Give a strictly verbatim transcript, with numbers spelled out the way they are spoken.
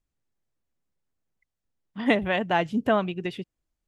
É verdade. Então, amigo, deixa eu